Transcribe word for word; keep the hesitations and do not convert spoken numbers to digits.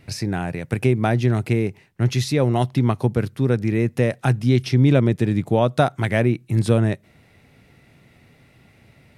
in aria, perché immagino che non ci sia un'ottima copertura di rete a diecimila metri di quota, magari in zone